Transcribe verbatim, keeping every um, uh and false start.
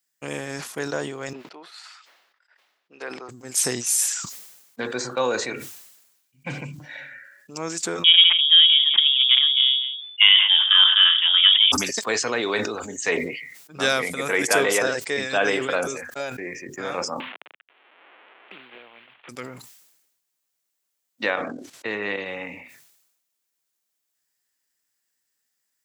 Eh, fue la Juventus del dos mil seis. Después acabo de decirlo. ¿No has dicho? Puede ser la Juventus dos mil seis, dije. ¿No? Ya, que, pero que Italia, dicho, ya, que Italia y Francia. Estaban... Sí, sí, tienes ah. razón. Ya, bueno, ya, eh...